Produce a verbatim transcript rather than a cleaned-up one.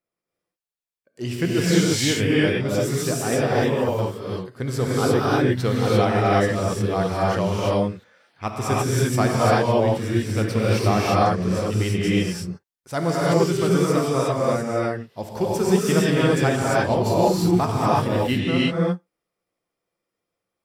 Ich finde das schwierig, weil das ist ja eine auf, äh, könntest du auf alle Güter und Anlagen schauen. Hat das jetzt diese Zeit, wo ich diese Inflation stark schlagen, das sind die wenigsten. Sagen wir es mal, das ist mal so sagen, auf kurze Sicht, je nachdem, wie man Zeit raus, machen auch die Gegner.